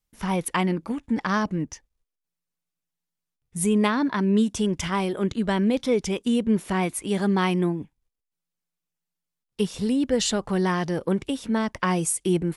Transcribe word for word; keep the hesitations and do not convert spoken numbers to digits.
Falls einen guten Abend. Sie nahm am Meeting teil und übermittelte ebenfalls ihre Meinung. Ich liebe Schokolade und ich mag Eis ebenfalls.